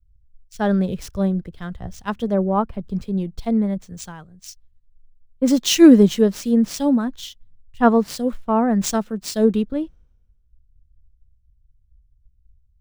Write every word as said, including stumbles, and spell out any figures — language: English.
suddenly exclaimed the Countess, after their walk had continued ten minutes in silence. "Is it true that you have seen so much, travelled so far, and suffered so deeply?"